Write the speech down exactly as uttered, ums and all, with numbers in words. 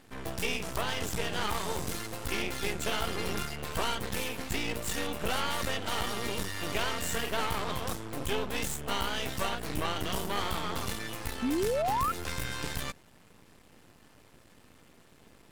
Ich weiß genau, ich bin dran, fang ich dir zu glauben an. Ganz egal, du bist einfach Mann, oh Mann.